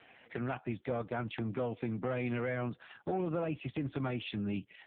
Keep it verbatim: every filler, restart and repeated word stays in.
can wrap his gargantuan golfing brain around all of the latest information, the